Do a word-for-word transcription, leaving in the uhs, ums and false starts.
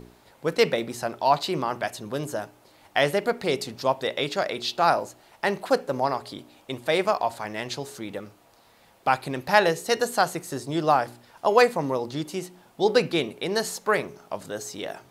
with their baby son Archie Mountbatten Windsor, as they prepared to drop their H R H styles and quit the monarchy in favour of financial freedom. Buckingham Palace said the Sussexes' new life away from royal duties will begin in the spring of this year.